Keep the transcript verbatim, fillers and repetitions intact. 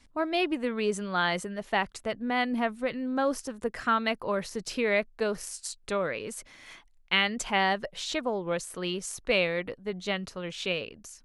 Or maybe the reason lies in the fact that men have written most of the comic or satiric ghost stories, and have chivalrously spared the gentler shades.